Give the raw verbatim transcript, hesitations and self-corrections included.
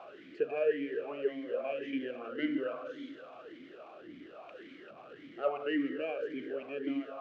today we are a nation in remembrance. I would be remiss if we did not